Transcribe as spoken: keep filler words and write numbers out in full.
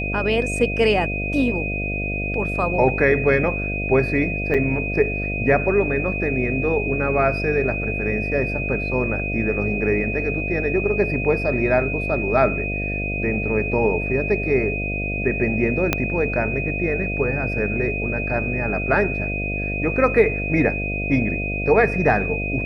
A ver, sé creativo, por favor. Ok, bueno, pues sí, se- se- ya por lo menos teniendo una base de las preferencias de esas personas y de los ingredientes que tú tienes, yo creo que sí puede salir algo saludable dentro de todo. Fíjate que dependiendo del tipo de carne que tienes, puedes hacerle una carne a la plancha. Yo creo que, mira, Ingrid, te voy a decir algo.